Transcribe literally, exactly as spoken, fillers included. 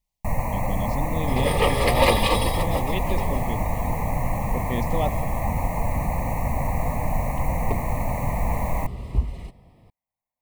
Me conocen muy bien, compadre. No te me agüites porque, porque esto va...